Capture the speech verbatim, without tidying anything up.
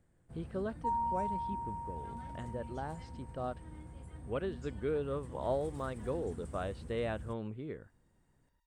He collected quite a heap of gold, and at last he thought, "What is the good of all my gold if I stay at home here?"